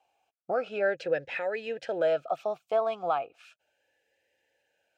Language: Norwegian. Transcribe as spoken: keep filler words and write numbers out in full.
We're here to empower you to live a fulfilling life.